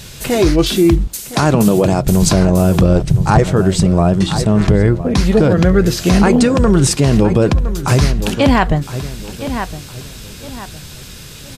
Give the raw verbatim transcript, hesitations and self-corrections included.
Okay, well, she... I don't know what happened on Saturday Night Live, but I've heard her sing live, and she sounds very Wait, you don't good. remember the scandal? I do remember the scandal, but I... It happened. It happened. It happened.